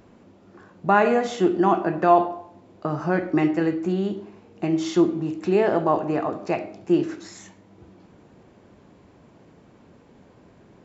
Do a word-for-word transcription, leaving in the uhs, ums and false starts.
Buyers should not adopt a herd mentality and should be clear about their objectives